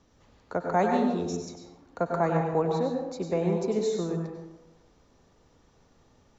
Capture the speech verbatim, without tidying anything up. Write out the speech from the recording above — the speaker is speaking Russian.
Какая есть? Какая польза тебя интересует?